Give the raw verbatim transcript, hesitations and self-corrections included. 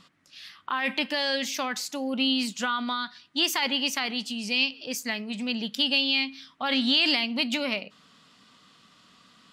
Article, short stories, drama, ये सारी की सारी चीज़ें इस लैंग्वेज में लिखी गई हैं। और ये लैंग्वेज जो है